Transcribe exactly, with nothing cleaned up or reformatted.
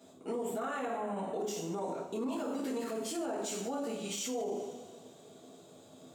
ну, знаем очень много. И мне как будто не хватило чего-то еще